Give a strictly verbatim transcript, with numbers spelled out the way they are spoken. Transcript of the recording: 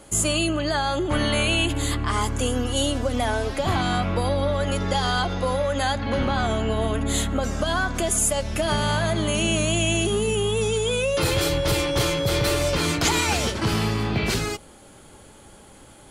Simulang muli, ating iwan ang kahapon, itapon at bumangon, magbaka sakali.